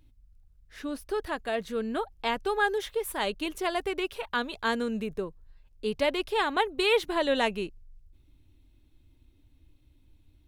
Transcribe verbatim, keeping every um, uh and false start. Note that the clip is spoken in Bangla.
সুস্থ থাকার জন্য এত মানুষকে সাইকেল চালাতে দেখে আমি আনন্দিত। এটা দেখে আমার বেশ ভালো লাগে।